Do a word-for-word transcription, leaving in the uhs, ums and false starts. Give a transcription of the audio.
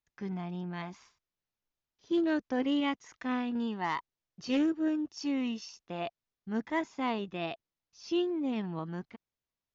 くなります。火の取り扱いには十分注意して、無火災で新年を迎え